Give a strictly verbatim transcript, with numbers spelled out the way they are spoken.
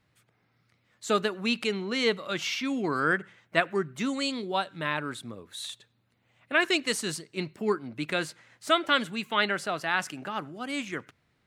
so that we can live assured that we're doing what matters most. And I think this is important because sometimes we find ourselves asking, God, what is your plan?